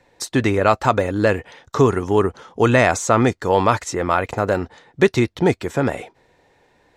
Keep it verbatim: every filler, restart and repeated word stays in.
studera tabeller, kurvor och läsa mycket om aktiemarknaden betytt mycket för mig.